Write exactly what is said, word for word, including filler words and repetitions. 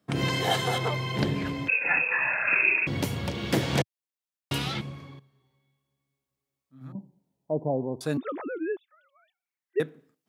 Okay, well, send. Yep.